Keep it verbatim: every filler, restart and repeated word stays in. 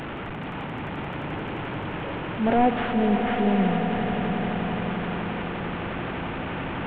Мрачные тени.